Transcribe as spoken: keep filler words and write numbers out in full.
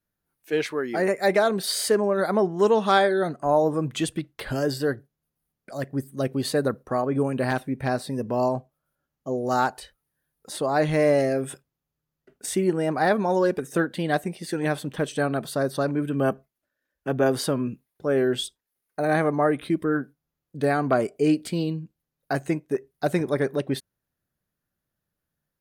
Fish, where are you? I, I got them similar. I'm a little higher on all of them just because they're, like we like we said, they're probably going to have to be passing the ball a lot. So I have CeeDee Lamb. I have him all the way up at thirteen. I think he's going to have some touchdown upside, so I moved him up above some players. And I have Amari Cooper down by eighteen. I think that I think like like we